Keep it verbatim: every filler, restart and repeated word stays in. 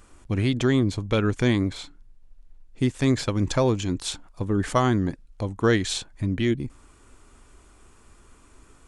But he dreams of better things. He thinks of intelligence, of refinement, of grace and beauty.